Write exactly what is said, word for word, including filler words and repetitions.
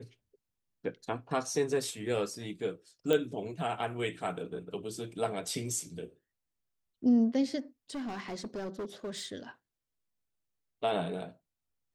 他他现在需要的是一个认同他、安慰他的人，而不是让他清醒的人。嗯，但是最好还是不要做错事了。当然了，